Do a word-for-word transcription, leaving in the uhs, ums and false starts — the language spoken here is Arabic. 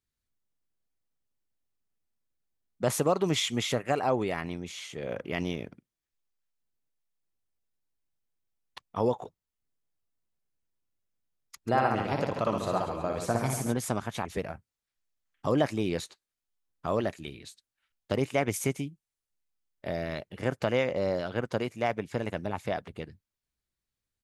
بس برضو مش مش شغال قوي يعني، مش يعني. هو ك... لا لا، من الحاجات المحترمه بصراحه والله، بس انا حاسس انه لسه ما خدش على الفرقه. هقول لك ليه يا اسطى. هقول لك ليه يا اسطى. طريقه لعب السيتي آه غير طريقه آه غير طريقه لعب الفرقه اللي كان بيلعب فيها قبل كده.